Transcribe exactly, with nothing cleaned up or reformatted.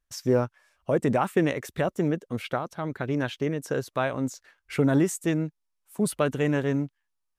dass wir heute dafür eine Expertin mit am Start haben. Carina Stenitzer ist bei uns, Journalistin, Fußballtrainerin,